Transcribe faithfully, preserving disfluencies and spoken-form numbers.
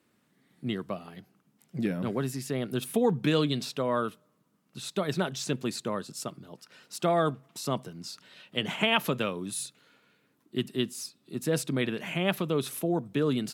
nearby. Yeah. No, what is he saying? There's four billion stars. The star, it's not simply stars, it's something else. Star somethings. And half of those, it, it's it's estimated that half of those four billion